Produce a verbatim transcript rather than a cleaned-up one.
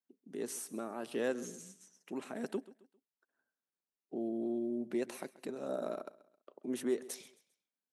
بيسمع جاز طول حياته وبيضحك كده ومش بيقتل.